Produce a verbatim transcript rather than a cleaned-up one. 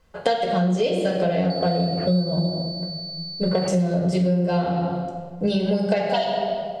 ったって感じだからやっぱり、うん、昔の自分がにもう一回